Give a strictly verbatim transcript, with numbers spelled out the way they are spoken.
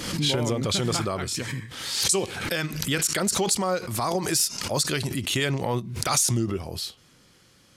Schönen Sonntag, schön, dass du da bist. Ja. So, ähm, jetzt ganz kurz mal, warum ist ausgerechnet IKEA nun das Möbelhaus?